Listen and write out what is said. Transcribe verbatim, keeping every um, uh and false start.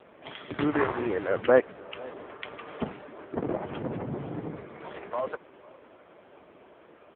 Shooting in the back.